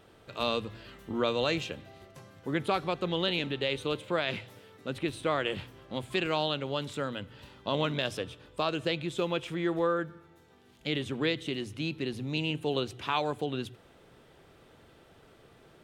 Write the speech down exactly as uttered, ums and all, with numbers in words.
of Revelation. We're going to talk about the millennium today, so let's pray. Let's get started. I'm going to fit it all into one sermon, on one message. Father, thank you so much for your word. It is rich, it is deep, it is meaningful, it is powerful, it is